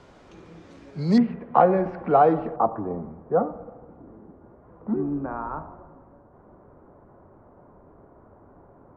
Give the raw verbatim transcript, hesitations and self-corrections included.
Nicht alles gleich ablehnen, ja? Hm? Na.